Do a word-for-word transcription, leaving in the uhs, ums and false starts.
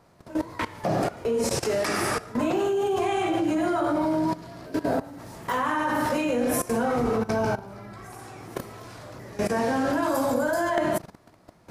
It's just me and you. I feel so lost, 'cause I don't know what